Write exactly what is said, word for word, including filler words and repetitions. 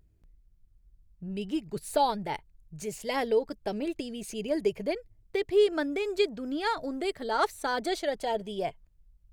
मिगी गुस्सा औंदा ऐ जिसलै लोक तमिल टी. वी. सीरियल दिखदे न ते फ्ही मनदे न जे दुनिया उं'दे खलाफ साजश रचा 'रदी ऐ।